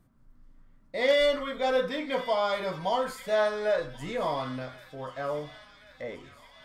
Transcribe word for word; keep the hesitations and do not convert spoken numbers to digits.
And we've got a dignified of Marcel Dionne for L A.